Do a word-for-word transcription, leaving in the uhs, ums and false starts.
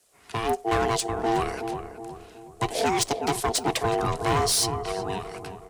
Okay, now let's read. But here's the difference between this and read.